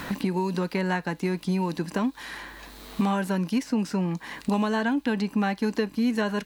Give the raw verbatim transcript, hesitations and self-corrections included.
किगो दोकेला कातियो कि ओतुपतंग महरजन की सुंग सुंग गोमलारंग टडिक मा क्योतब की जाजर